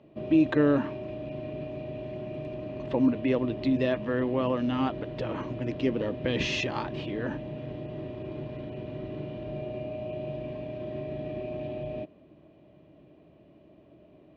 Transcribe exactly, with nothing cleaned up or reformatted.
beaker, if I'm going to be able to do that very well or not, but uh, I'm going to give it our best shot here.